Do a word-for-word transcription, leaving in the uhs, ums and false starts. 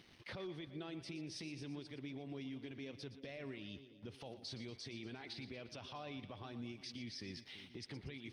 COVID nineteen season was going to be one where you were going to be able to bury the faults of your team and actually be able to hide behind the excuses is completely